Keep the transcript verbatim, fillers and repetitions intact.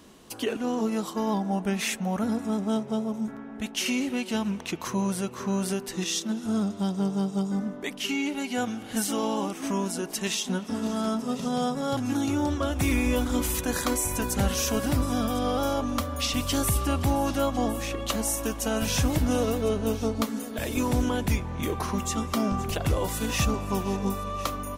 گلوی خامو بشمرم، به کی بگم که کوزه کوزه تشنم، به کی بگم هزار روز تشنم. نیومدی یه هفته خسته تر شدم، شکسته بودم و شکسته تر شدم. نیومدی یا کوچمون کلافه شد،